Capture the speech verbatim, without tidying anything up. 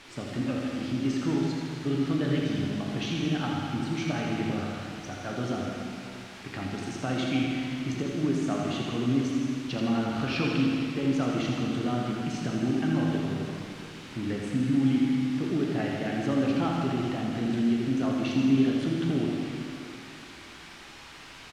Auf dem öffentlichen Diskurs wurden von der Regierung auf verschiedene Arten zum Schweigen gebracht, sagt Al-Dosari. Bekanntestes Beispiel ist der U S-saudische Kolumnist Jamal Khashoggi, der im saudischen Konsulat in Istanbul ermordet wurde. Im letzten Juli verurteilte ein Sonderstrafgericht einen pensionierten saudischen Lehrer zum Tod